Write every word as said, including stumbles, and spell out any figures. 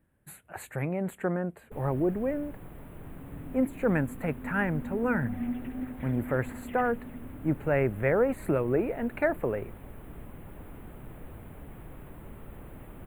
A string instrument or a woodwind? Instruments take time to learn. When you first start, you play very slowly and carefully.